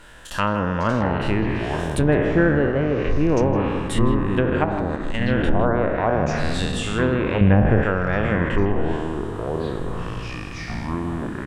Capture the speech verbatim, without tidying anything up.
time one to to make sure that they appeal to the couple and their target audience. It's really a metric or measuring tool.